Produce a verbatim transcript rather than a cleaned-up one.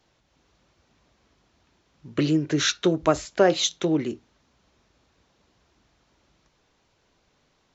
блин ты что поставь что ли